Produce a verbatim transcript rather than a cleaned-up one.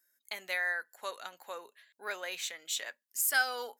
and their quote-unquote relationship. So